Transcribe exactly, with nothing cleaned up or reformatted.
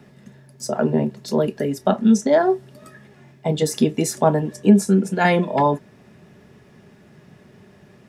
So I'm going to delete these buttons now and just give this one an instance name of